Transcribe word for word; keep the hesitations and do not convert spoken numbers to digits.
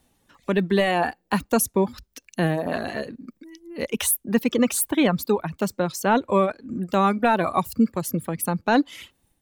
Og det ble etterspurt, eh, det fikk en ekstremt stor etterspørsel, og Dagbladet og Aftenposten for eksempel,